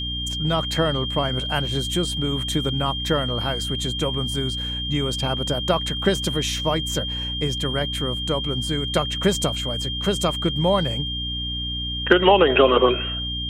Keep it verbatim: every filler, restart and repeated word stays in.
nocturnal primate, and it has just moved to the Nocturnal House, which is Dublin Zoo's newest habitat. Doctor Christopher Schweitzer is director of Dublin Zoo. Doctor Christoph Schweitzer. Christoph, good morning. Good morning, Jonathan.